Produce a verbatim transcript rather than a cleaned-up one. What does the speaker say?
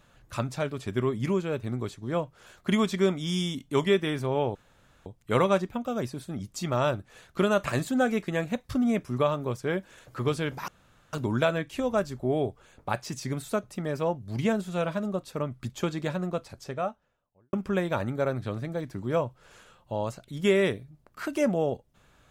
감찰도 제대로 이루어져야 되는 것이고요. 그리고 지금 이 여기에 대해서 여러 가지 평가가 있을 수는 있지만 그러나 단순하게 그냥 해프닝에 불과한 것을 그것을 막 논란을 키워가지고 마치 지금 수사팀에서 무리한 수사를 하는 것처럼 비춰지게 하는 것 자체가 언론 플레이가 아닌가라는 저는 생각이 들고요. 어, 이게 크게 뭐